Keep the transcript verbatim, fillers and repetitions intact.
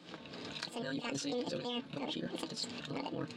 Now you can see it's over here. It's a little bit more.